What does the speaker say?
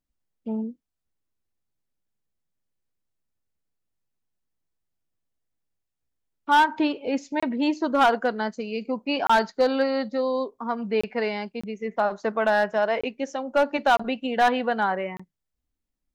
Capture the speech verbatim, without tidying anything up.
हम्म। हाँ ठीक, इसमें भी सुधार करना चाहिए क्योंकि आजकल जो हम देख रहे हैं कि जिस हिसाब से पढ़ाया जा रहा है, एक किस्म का किताबी कीड़ा ही बना रहे हैं।